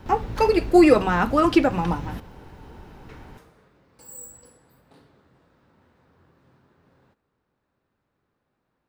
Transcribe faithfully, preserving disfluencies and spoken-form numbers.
เอ้าก็กูอยู่กับหมากูต้องคิดแบบหมาหมา